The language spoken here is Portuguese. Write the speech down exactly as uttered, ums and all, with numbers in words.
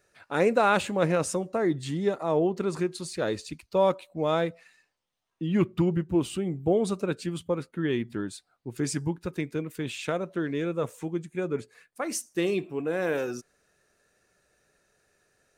Ainda acho uma reação tardia a outras redes sociais. TikTok, Quai e YouTube possuem bons atrativos para os creators. O Facebook está tentando fechar a torneira da fuga de criadores. Faz tempo, né?